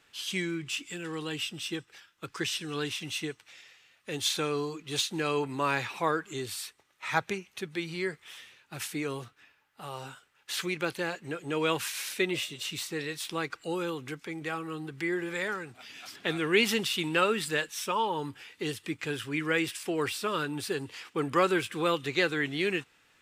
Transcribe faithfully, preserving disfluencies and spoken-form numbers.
huge in a relationship, a Christian relationship. And so just know my heart is happy to be here. I feel uh, sweet about that. No, Noelle finished it. She said, it's like oil dripping down on the beard of Aaron. And the reason she knows that psalm is because we raised four sons. And when brothers dwelled together in unity,